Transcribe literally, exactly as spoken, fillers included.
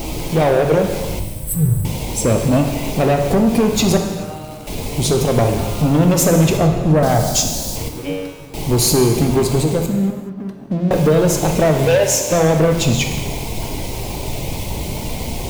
E a obra, certo, né? Ela é a concretização do seu trabalho. Não é necessariamente a arte. Você tem coisas que você quer fazer, uma delas através da obra artística.